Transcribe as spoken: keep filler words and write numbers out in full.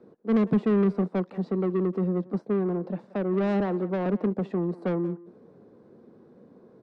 Den här personen som folk kanske lägger lite huvudet på sned när de träffar och jag har aldrig varit en person som